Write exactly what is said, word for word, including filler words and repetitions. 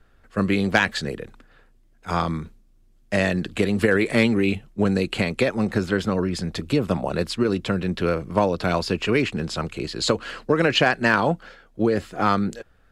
from being vaccinated um, and getting very angry when they can't get one because there's no reason to give them one. It's really turned into a volatile situation in some cases. So we're going to chat now with um,